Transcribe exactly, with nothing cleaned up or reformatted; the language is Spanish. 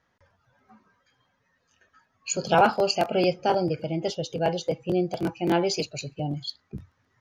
Su trabajo se ha proyectado en diferentes festivales de cine internacionales y exposiciones.